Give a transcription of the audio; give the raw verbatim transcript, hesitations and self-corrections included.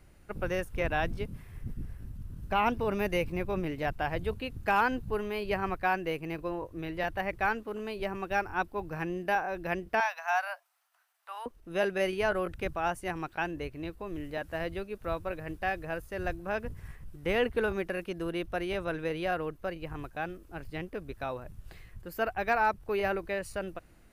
उत्तर प्रदेश के राज्य कानपुर में देखने को मिल जाता है, जो कि कानपुर में यह मकान देखने को मिल जाता है। कानपुर में यह मकान आपको घंटा घंटा घर टू वेलबेरिया रोड के पास यह मकान देखने को मिल जाता है, जो कि प्रॉपर घंटा घर से लगभग डेढ़ किलोमीटर की दूरी पर यह वेलबेरिया रोड पर यह मकान अर्जेंट बिका हुआ है। तो सर, अगर आपको यह लोकेशन